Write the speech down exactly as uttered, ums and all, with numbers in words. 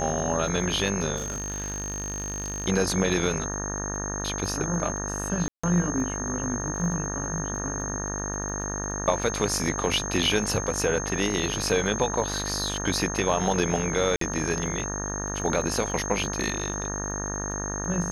dans la même gêne euh, Inazuma Eleven. Je sais pas si ça te parle. Ça, j'ai pas regardé, tu vois, j'en ai beaucoup entendu parler, mais j'ai pas regardé. Bah, en fait, ouais, c'est quand j'étais jeune, ça passait à la télé et je savais même pas encore ce que c'était vraiment des mangas et des animés. Je regardais ça, franchement, j'étais. Ouais,